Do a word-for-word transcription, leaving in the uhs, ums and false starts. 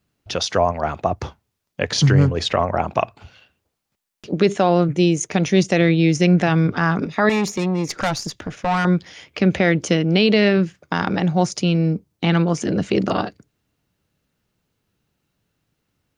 a strong ramp up, extremely mm-hmm. strong ramp up. With all of these countries that are using them, um, how are you seeing these crosses perform compared to native um, and Holstein animals in the feedlot?